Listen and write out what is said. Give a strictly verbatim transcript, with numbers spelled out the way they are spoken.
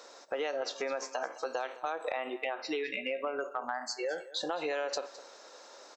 But yeah, that's pretty much that for that part, and you can actually even enable the commands here. So now here are some